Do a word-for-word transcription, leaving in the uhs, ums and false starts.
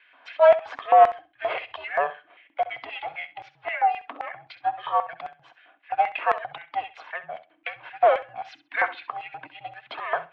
Twice class gear, and the dating is very important to the Mohammedans, for their calendar dates from the infidels, practically the beginning of time.